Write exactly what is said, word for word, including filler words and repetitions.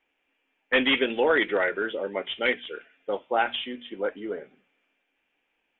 And even lorry drivers are much nicer. They'll flash you to let you in.